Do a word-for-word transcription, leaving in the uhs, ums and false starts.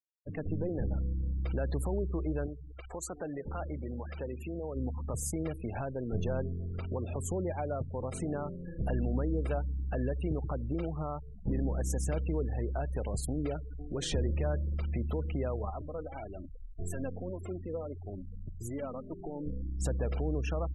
بيننا. لا تفوتوا إذن فرصة اللقاء بالمحترفين والمختصين في هذا المجال والحصول على فرصنا المميزة التي نقدمها للمؤسسات والهيئات الرسمية والشركات في تركيا وعبر العالم. سنكون في انتظاركم. زيارتكم ستكون شرف